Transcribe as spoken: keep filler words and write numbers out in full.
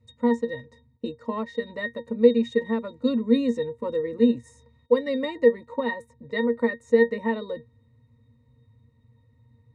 Precedent. He cautioned that the committee should have a good reason for the release. When they made the request, Democrats said they had a legitimate